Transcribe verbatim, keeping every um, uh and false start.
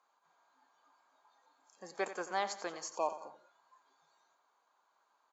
сбер ты знаешь тони старка